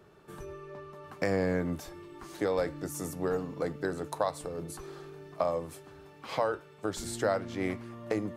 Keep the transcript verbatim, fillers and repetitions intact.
And I feel like this is where like there's a crossroads of heart versus strategy, and